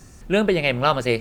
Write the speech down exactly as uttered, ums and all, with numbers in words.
เรื่องเป็นยังไงมึงเล่ามาสิ